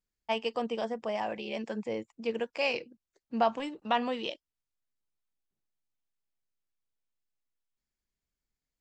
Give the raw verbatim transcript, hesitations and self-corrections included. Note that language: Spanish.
Ay, que contigo se puede abrir, entonces yo creo que va muy, van muy bien.